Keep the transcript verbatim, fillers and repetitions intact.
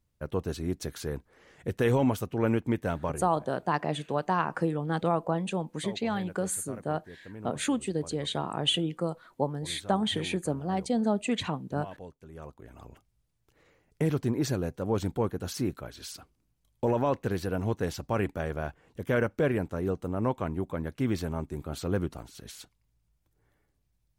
ja totesi itsekseen, että ei hommasta tule nyt mitään parempaa. 造的大概是多大，可以容纳多少观众，不是这样一个死的呃数据的介绍，而是一个我们当时是怎么来建造剧场的。 Ehdotin isälle, että voisin poiketa Siikaisissa. Olla Valtteri-sedän hoteessa pari päivää ja käydä perjantai-iltana Nokan Jukan ja Kivisen Antin kanssa levytansseissa.